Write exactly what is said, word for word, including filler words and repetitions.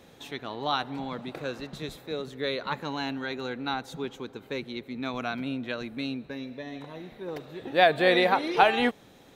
Trick a lot more because it just feels great. I can land regular, not switch with the fakie, if you know what I mean. Jelly bean, bang, bang. How you feel? Yeah, J D, how, how did you